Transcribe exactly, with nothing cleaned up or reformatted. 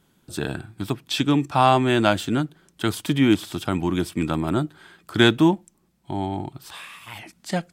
이제 그래서 지금 밤의 날씨는 제가 스튜디오에 있어서 잘 모르겠습니다만은 그래도 어 살짝